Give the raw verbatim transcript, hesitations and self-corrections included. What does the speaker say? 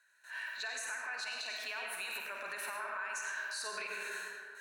já está com a gente aqui ao vivo para poder falar mais sobre